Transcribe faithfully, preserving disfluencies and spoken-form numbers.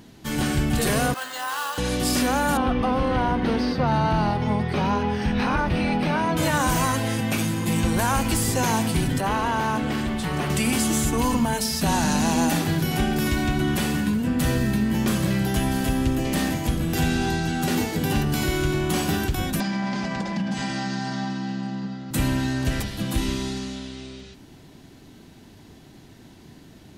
Seolah bersuara muka, hakikatnya inilah kisah kita, cinta disusur masa.